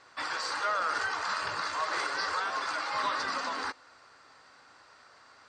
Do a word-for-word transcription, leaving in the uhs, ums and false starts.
The stern of the traffic that clutches them up.